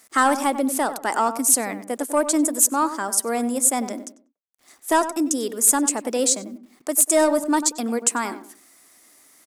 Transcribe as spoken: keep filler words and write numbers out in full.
how it had been felt by all concerned that the fortunes of the small house were in the ascendant. Felt indeed with some trepidation, but still with much inward triumph.